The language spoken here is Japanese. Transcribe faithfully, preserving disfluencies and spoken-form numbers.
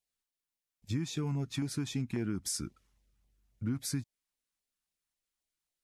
重症の中枢神経ループス、ループス